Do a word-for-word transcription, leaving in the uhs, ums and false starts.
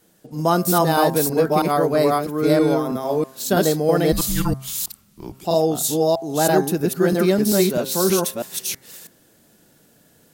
months now, now been working our way through Sunday morning. Paul's letter to the Corinthians, the first